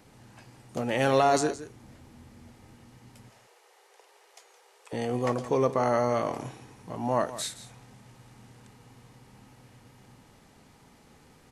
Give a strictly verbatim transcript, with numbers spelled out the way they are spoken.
Going to analyze it. And we're going to pull up our, uh, our marks.